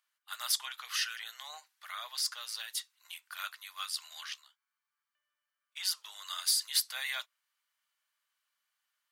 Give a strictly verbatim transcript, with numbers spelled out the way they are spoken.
А насколько в ширину, право сказать, никак невозможно. Избы у нас не стоят